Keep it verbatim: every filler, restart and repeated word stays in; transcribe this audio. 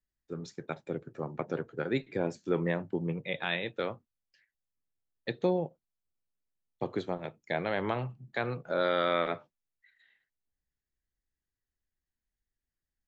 sebelum sekitar dua ribu dua puluh empat dua ribu dua puluh tiga, sebelum yang booming A I itu, itu bagus banget. Karena memang kan eh,